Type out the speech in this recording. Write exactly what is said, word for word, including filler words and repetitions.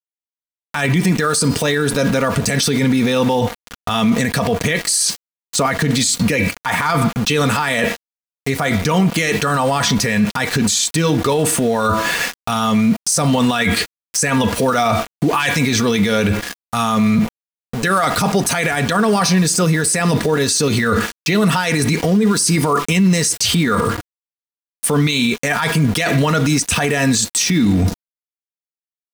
I do think there are some players that, that are potentially going to be available um, in a couple picks. So I could just get, I have Jalen Hyatt. If I don't get Darnell Washington, I could still go for um, someone like Sam Laporta, who I think is really good. Um, there are a couple tight ends. Darnell Washington is still here. Sam Laporta is still here. Jalen Hyatt is the only receiver in this tier for me. And I can get one of these tight ends too.